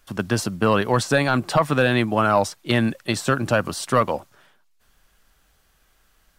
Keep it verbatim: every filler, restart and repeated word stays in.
with a disability, or saying I'm tougher than anyone else in a certain type of struggle.